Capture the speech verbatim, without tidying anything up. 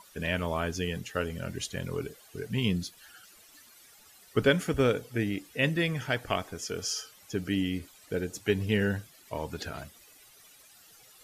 and analyzing it and trying to understand what it, what it means. But then for the, the ending hypothesis to be that it's been here all the time.